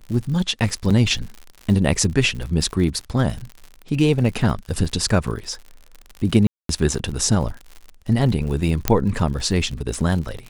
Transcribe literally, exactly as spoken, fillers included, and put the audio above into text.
With much explanation and an exhibition of Miss Greaves' plan, he gave an account of his discoveries, beginning his visit to the cellar and ending with the important conversation with his landlady.